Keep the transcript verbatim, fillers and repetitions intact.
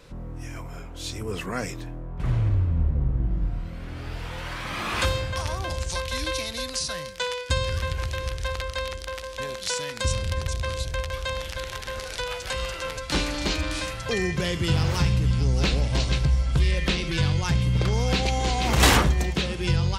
Yeah, well, she was right. Oh, fuck you, you can't even sing. Yeah, just sing something gets pussy. Oh, baby, I like it raw. Yeah, baby, I like it raw. Oh, baby, I like